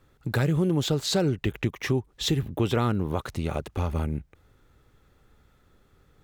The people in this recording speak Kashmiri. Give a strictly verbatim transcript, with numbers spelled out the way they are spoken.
گھرِ ہُند مسلسل ٹِک ٹِك چھُ صرف گُزران وقت یاد پاوان ۔